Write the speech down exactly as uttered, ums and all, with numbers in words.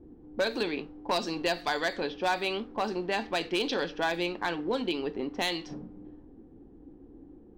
burglary, causing death by reckless driving, causing death by dangerous driving, and wounding with intent.